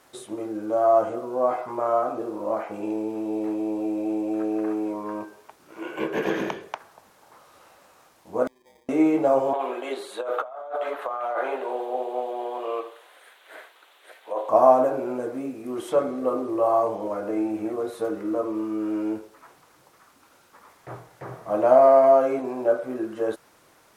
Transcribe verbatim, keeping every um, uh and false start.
بسم الله الرحمن الرحيم والذين هم للزكاة فاعلون وقال النبي صلى الله عليه وسلم ألا إن في الجسد